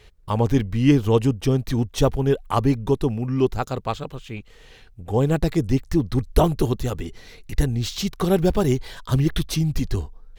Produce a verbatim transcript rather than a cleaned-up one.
আমাদের বিয়ের রজতজয়ন্তী উদযাপনের আবেগগত মূল্য থাকার পাশাপাশি গয়নাটাকে দেখতেও দুর্দান্ত হতে হবে, এটা নিশ্চিত করার ব্যাপারে আমি একটু চিন্তিত।